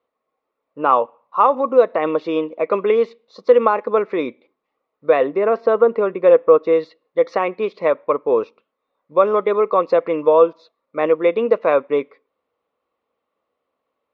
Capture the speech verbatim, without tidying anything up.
Now, how would a time machine accomplish such a remarkable feat? Well, there are several theoretical approaches that scientists have proposed. One notable concept involves manipulating the fabric